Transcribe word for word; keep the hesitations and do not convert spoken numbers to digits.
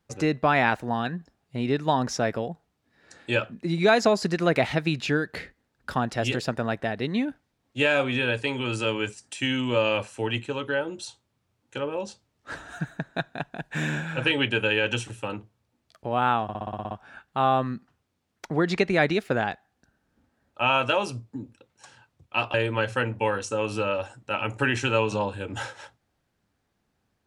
did biathlon and he did long cycle. Yeah. You guys also did like a heavy jerk contest yeah. or something like that, didn't you? Yeah, we did. I think it was uh, with two uh, forty kilograms kettlebells. I think we did that, yeah, just for fun. Wow. Um, where'd you get the idea for that? Uh, that was I, my friend Boris. That was uh, that, I'm pretty sure that was all him.